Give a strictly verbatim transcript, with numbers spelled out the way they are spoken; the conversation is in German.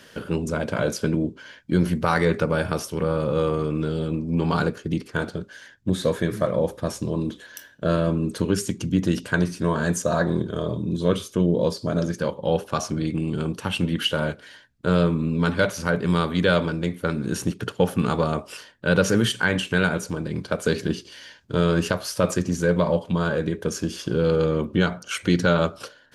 Seite, als wenn du irgendwie Bargeld dabei hast oder äh, eine normale Kreditkarte. Musst du auf jeden Fall aufpassen. Und ähm, Touristikgebiete, ich kann nicht dir nur eins sagen, ähm, solltest du aus meiner Sicht auch aufpassen wegen ähm, Taschendiebstahl. Ähm, man hört es halt immer wieder, man denkt, man ist nicht betroffen, aber äh, das erwischt einen schneller, als man denkt, tatsächlich. Äh, ich habe es tatsächlich selber auch mal erlebt, dass ich äh, ja später